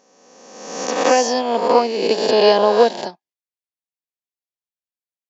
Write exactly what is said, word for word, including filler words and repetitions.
President appointed Victoriano Huerta.